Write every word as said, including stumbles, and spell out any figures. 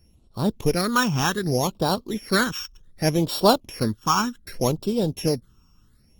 I put on my hat and walked out refreshed, having slept from five twenty until